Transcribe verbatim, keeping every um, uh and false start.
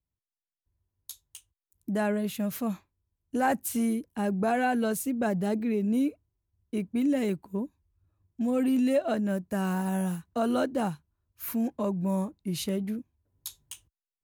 direction four láti agbára lọ sí badagry ní ìpínlẹ̀ èkó mórí lé ọ̀nà tààrà ọlọ́dà fún ọgbọ̀n ìṣẹ́jú